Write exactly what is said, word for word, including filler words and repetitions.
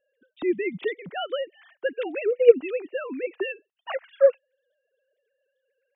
Too big chicken cutlet, but the whimsy of doing so makes it extra.